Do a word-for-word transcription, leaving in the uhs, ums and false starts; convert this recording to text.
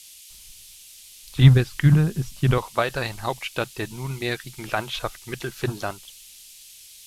Jyväskylä ist jedoch weiterhin Hauptstadt der nunmehrigen Landschaft Mittelfinnland.